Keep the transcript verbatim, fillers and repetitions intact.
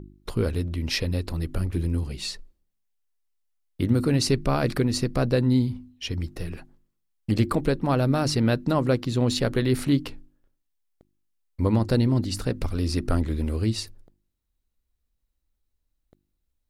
entre eux à l'aide d'une chaînette en épingle de nourrice. « Il ne me connaissait pas, elle ne connaissait pas Danny, gémit-elle. Il est complètement à la masse et maintenant, voilà qu'ils ont aussi appelé les flics. » Momentanément distrait par les épingles de nourrice,